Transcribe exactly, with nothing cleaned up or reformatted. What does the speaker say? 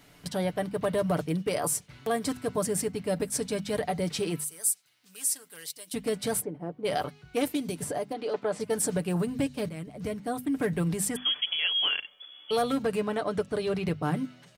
Percayakan kepada Martin Pearce. Lanjut ke posisi tiga bek sejajar ada Jay Itzis, Miss Hilgers dan juga Justin Hubner. Kevin Dix akan dioperasikan sebagai wingback kanan dan Calvin Verdong di sisi. Lalu bagaimana untuk trio di depan?